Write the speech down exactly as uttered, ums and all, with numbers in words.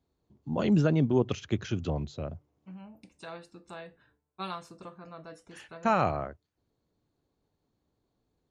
moim zdaniem było troszeczkę krzywdzące. Mhm. Chciałeś tutaj balansu trochę nadać tej sprawie? Tak.